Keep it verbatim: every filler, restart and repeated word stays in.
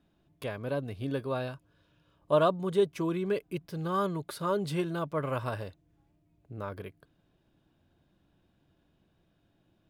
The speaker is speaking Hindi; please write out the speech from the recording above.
कैमरा नहीं लगवाया और अब मुझे चोरी में इतना नुकसान झेलना पड़ रहा है। नागरिक